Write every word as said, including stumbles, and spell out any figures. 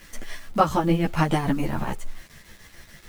با خانه پدر می رود.